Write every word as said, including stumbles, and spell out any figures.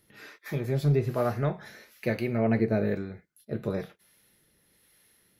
Elecciones anticipadas no, que aquí me van a quitar el, el poder.